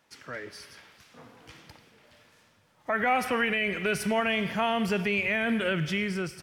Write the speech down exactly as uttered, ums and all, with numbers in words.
Christ. Our gospel reading this morning comes at the end of Jesus'